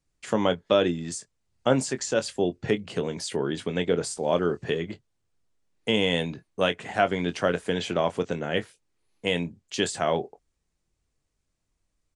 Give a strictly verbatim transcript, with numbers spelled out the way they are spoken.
from my buddies unsuccessful pig killing stories when they go to slaughter a pig and like having to try to finish it off with a knife, and just how